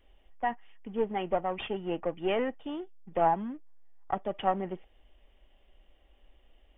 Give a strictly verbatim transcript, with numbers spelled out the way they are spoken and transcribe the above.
gdzie znajdował się jego wielki dom otoczony